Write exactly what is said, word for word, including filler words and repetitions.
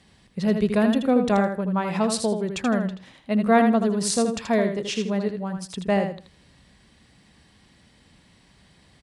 It had begun to grow dark when my household returned, and grandmother was so tired that she went at once to bed.